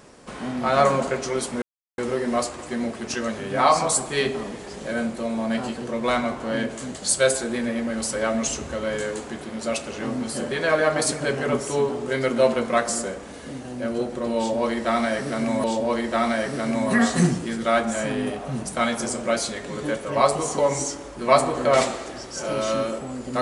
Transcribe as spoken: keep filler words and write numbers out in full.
A naravno pričali smo i o drugim aspektima uključivanja javnosti, eventualno nekih problema koje sve sredine imaju sa javnošću kada je u pitanju zaštita životne sredine, ali ja mislim da je Pirot tu primjer dobre prakse. Evo upravo ovih dana je krenuo, ovih dana je krenuo izgradnja i stanice za praćenje kvaliteta vazduhom, vazduha.